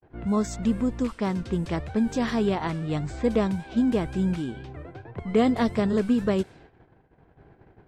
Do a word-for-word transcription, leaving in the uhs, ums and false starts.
M O S dibutuhkan tingkat pencahayaan yang sedang hingga tinggi, dan akan lebih baik